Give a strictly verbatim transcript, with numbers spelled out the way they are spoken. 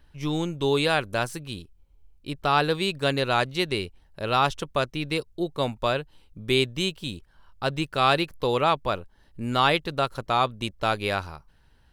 जून दो ज्हार दस गी इतालवी गणराज्य दे राश्ट्रपति दे हुकम पर बेदी गी आधिकारिक तौरा पर नाइट दा खताब दित्ता गेआ हा।